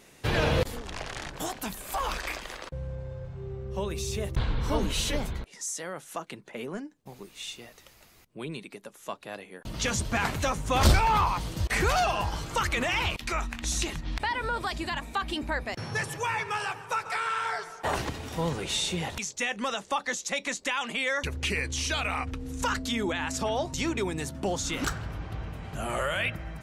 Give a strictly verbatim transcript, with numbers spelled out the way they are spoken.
What the fuck? Holy shit. Holy shit. Sarah fucking Palin? Holy shit. We need to get the fuck out of here. Just back the fuck off! Cool! Fucking A! Ugh, shit! Better move like you got a fucking purpose. This way, motherfuckers! Holy shit. These dead motherfuckers take us down here? Of kids, shut up! Fuck you, asshole! You doing this bullshit. Alright.